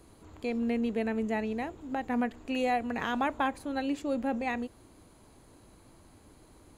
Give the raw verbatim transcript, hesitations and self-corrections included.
কেমনে নেবেন আমি জানি না, বাট আমার ক্লিয়ার মানে আমার পার্সোনালি ওইভাবে আমি